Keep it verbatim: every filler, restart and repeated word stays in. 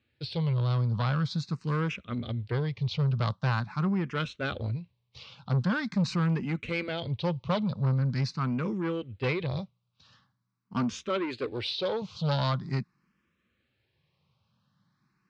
system and allowing the viruses to flourish. I'm, I'm very concerned about that. How do we address that one? I'm very concerned that you came out and told pregnant women, based on no real data, on studies that were so flawed, it